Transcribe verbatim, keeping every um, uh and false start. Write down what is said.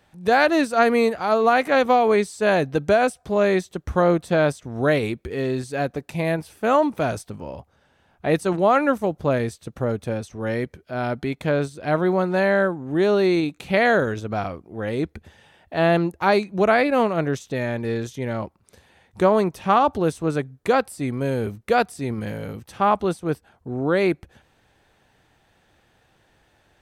That is, I mean, I, like I've always said, the best place to protest rape is at the Cannes Film Festival. It's a wonderful place to protest rape uh, because everyone there really cares about rape. And I, what I don't understand is, you know, going topless was a gutsy move, gutsy move. Topless with rape.